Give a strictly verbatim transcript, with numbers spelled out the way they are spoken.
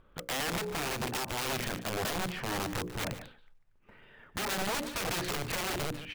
and before the operation of the launch vehicle took place. When the most of this intelligence